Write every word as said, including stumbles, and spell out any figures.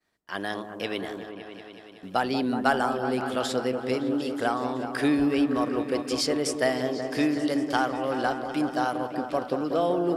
Anan Evenin, Balim Balan, les cloches de Pemiclan, Q et mort le petit Célestin, Q l'entarro, la pintaro, Q porto l'udolo,